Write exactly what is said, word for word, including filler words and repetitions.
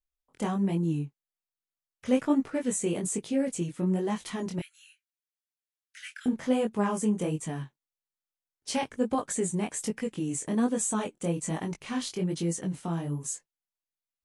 Down menu. Click on Privacy and Security from the left-hand menu. Click on Clear Browsing Data. Check the boxes next to cookies and other site data and cached images and files.